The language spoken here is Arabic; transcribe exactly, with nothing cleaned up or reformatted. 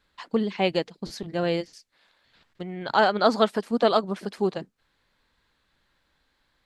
كل حاجة تخص الجواز، من من أصغر فتفوتة لأكبر فتفوتة.